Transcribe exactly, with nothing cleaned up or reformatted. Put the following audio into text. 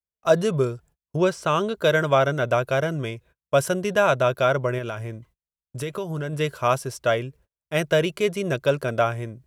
अॼु बि हूअ सांग करण वारनि अदाकारनि में पसंदीदा अदाकार बणियल आहिनि जेको हुननि जे ख़ासि स्टाइल ऐं तरीक़े जी नक़ल कंदा आहिनि।